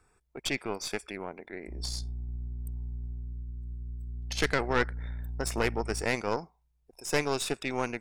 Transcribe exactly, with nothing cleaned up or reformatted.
which equals fifty-one degrees. To check out work, let's label this angle. If this angle is fifty-one